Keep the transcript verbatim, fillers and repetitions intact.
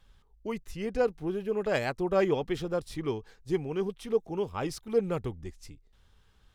ওই থিয়েটার প্রযোজনাটা এতটাই অপেশাদার ছিল যে মনে হচ্ছিল কোনও হাই স্কুলের নাটক দেখছি।